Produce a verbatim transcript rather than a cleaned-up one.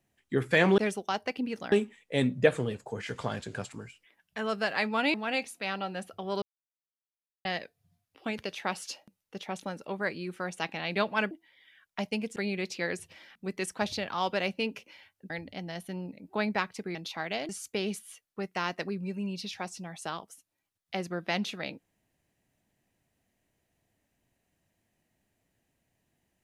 your family. There's a lot that can be learned. And definitely, of course, your clients and customers. I love that. I want to, I want to expand on this a little bit, point the trust, the trust lens over at you for a second. I don't want to, I think it's bring you to tears with this question at all, but I think in this and going back to Uncharted, space with that, that we really need to trust in ourselves as we're venturing.